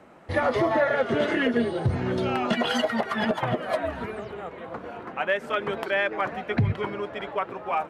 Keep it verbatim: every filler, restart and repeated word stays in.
Adesso al mio tre, partite con due minuti di quattro quarti.